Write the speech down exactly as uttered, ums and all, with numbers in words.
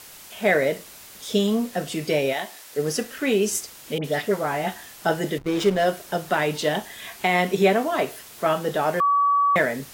Herod, king of Judea. There was a priest named Zechariah of the division of Abijah, and he had a wife from the daughter of Aaron.